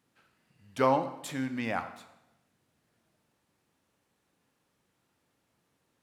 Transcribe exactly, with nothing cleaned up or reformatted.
Don't tune me out.